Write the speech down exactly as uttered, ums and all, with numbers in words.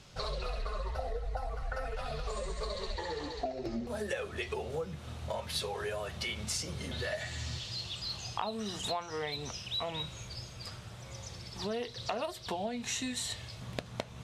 Hello, little one. I'm sorry I didn't see you there. I was wondering, um, wait, are those bowling shoes?